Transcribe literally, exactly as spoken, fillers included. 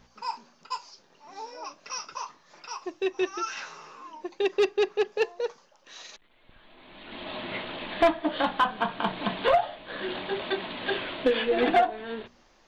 Ha ha ha ha ha!